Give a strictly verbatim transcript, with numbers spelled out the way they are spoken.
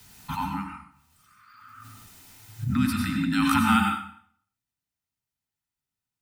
ด้วยสติปัญญาขณะ